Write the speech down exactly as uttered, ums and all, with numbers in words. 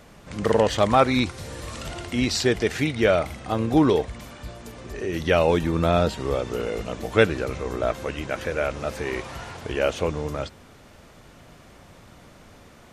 Rosamari y Setefilla Angulo. Eh, ya hoy unas, unas mujeres, ya no son las pollinajeras, nace, ya son unas